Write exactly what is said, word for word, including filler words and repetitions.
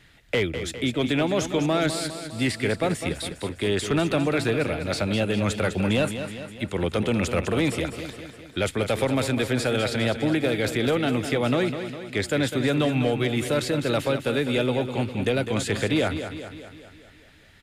euros. Y continuamos con más discrepancias, porque suenan tambores de guerra en la sanidad de nuestra comunidad y, por lo tanto, en nuestra provincia. Las plataformas en defensa de la sanidad pública de Castilla y León anunciaban hoy que están estudiando movilizarse ante la falta de diálogo con, de la Consejería.